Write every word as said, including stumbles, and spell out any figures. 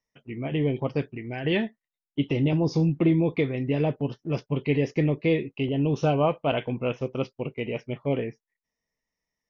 primaria, iba en cuarto de primaria, y teníamos un primo que vendía la por- las porquerías que no que, que ya no usaba para comprarse otras porquerías mejores.